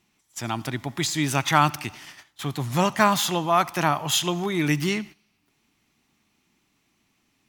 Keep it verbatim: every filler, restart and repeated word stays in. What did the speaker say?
se nám tady popisují začátky. Jsou to velká slova, která oslovují lidi